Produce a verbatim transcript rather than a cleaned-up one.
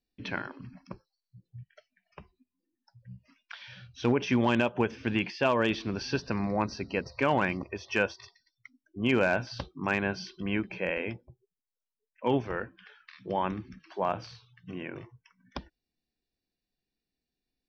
term. So what you wind up with for the acceleration of the system once it gets going is just mu s minus mu k over one plus mu